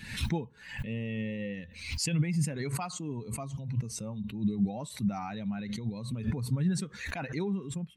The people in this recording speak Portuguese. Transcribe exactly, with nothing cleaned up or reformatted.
Pô, é... sendo bem sincero, eu faço, eu faço computação, tudo, eu gosto da área, uma área que eu gosto, mas, pô, você imagina se eu... Cara, eu sou uma